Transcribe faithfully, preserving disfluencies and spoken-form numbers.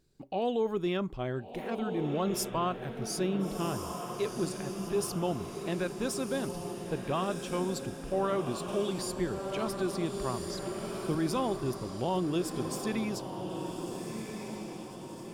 all over the empire gathered in one spot at the same time. It was at this moment and at this event that God chose to pour out His Holy Spirit just as He had promised. The result is the long list of cities,